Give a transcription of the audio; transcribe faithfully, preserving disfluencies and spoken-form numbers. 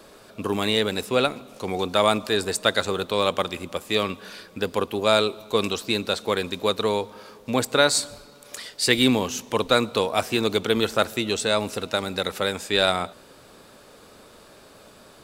Rumanía y Venezuela. Como contaba antes, destaca sobre todo la participación de Portugal con doscientas cuarenta y cuatro muestras. Seguimos, por tanto, haciendo que Premios Zarcillo sea un certamen de referencia